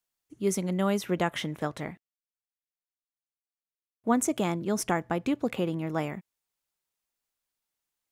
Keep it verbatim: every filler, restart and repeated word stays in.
using a noise reduction filter. Once again, you'll start by duplicating your layer.